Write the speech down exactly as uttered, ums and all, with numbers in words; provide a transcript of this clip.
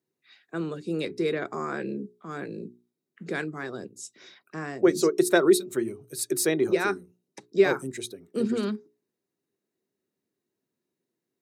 and looking at data on on gun violence. And wait, so it's that recent for you? It's it's Sandy Hook yeah. for you? Yeah. Oh, interesting. Interesting. Mm-hmm.